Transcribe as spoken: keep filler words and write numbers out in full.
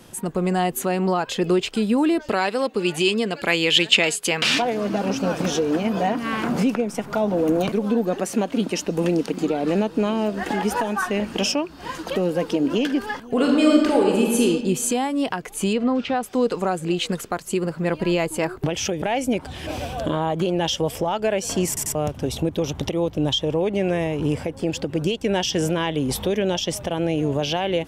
Напоминает своей младшей дочке Юле правила поведения на проезжей части. Правила дорожного движения, да? Двигаемся в колонне. Друг друга посмотрите, чтобы вы не потеряли на, на дистанции. Хорошо? Кто за кем едет. У Людмилы трое детей, и все они активно участвуют в различных спортивных мероприятиях. Большой праздник, день нашего флага российского. То есть мы тоже патриоты нашей Родины и хотим, чтобы дети наши знали историю нашей страны и уважали